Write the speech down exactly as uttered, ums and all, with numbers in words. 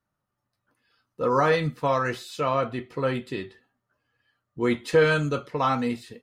The rainforests are depleted. We turn the planet